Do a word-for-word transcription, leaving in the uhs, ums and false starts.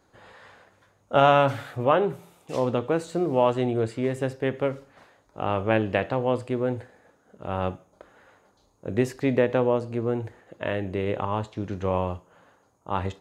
Uh, one of the question was in your C S S paper. Uh, well, data was given, uh, discrete data was given, and they asked you to draw a